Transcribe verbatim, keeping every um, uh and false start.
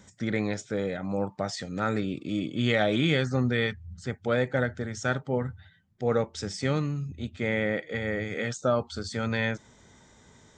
tienen este amor pasional y, y- y ahí es donde se puede caracterizar por, por obsesión y que eh, esta obsesión es